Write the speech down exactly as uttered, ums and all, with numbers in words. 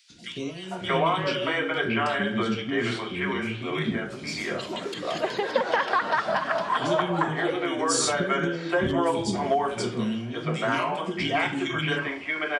Goliath may have been a giant, but David was Jewish, so he had the media on his side. Here's a new word that I invented. Sagmorphism is a noun, the act of projecting human